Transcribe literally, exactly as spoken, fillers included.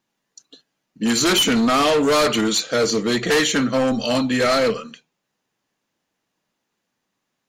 Musician Nile Rodgers has a vacation home on the island.